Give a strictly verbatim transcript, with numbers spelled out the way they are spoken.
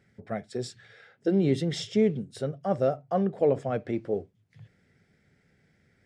practice than using students and other unqualified people.